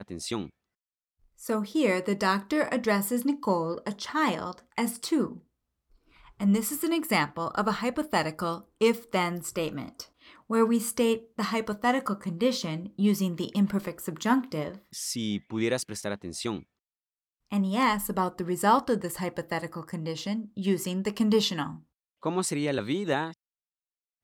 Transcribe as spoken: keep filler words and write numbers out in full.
atención. So here the doctor addresses Nicole, a child, as two. And this is an example of a hypothetical if-then statement, where we state the hypothetical condition using the imperfect subjunctive. Si pudieras prestar atención. And he asks about the result of this hypothetical condition using the conditional. ¿Cómo sería la vida